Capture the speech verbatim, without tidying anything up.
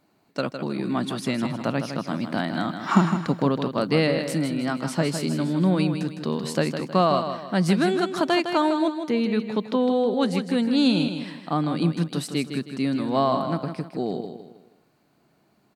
たらこういうまあ女性の働き方みたいなところとかで常になんか最新のものをインプットしたりとか、まあ、自分が課題感を持っていることを軸にあのインプットしていくっていうのはなんか結構